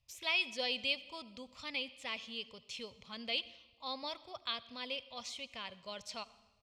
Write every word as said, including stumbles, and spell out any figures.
उसलाई जयदेवको दुःख नै चाहिएको थियो भन्दै अमरको आत्माले अस्वीकार गर्छ।